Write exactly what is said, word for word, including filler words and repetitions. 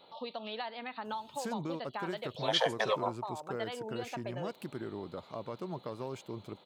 คุยตรงนี้แหละได้ไหมคะน้องโทรบอกผู้จัดการแล้วเดี๋ยว Hello, который запускается кращение матки при родах, а потом оказалось, что он